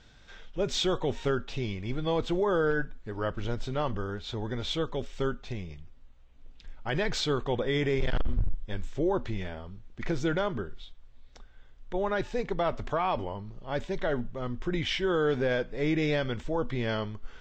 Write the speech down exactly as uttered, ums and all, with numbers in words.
Let's circle thirteen. Even though it's a word, it represents a number, so we're going to circle thirteen. I next circled eight A M and four P M because they're numbers. But when I think about the problem, I think I, I'm pretty sure that eight A M and four P M